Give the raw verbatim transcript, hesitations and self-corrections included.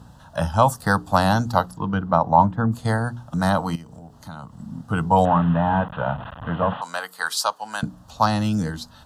a healthcare plan. Talked a little bit about long-term care. On that, we will kind of put a bow on that. Uh, there's also Medicare supplement planning. There's